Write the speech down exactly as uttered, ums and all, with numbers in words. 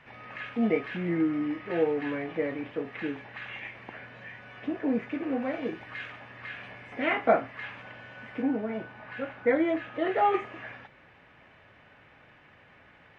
Isn't that cute? Oh my god, he's so cute. Kinko, he's getting away. Snap him. He's getting away. Look, there he is. There he goes.